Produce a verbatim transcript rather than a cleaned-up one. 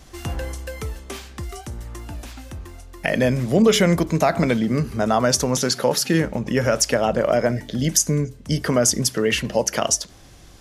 Einen wunderschönen guten Tag, meine Lieben. Mein Name ist Thomas Leskowski und ihr hört gerade euren liebsten E-Commerce Inspiration Podcast.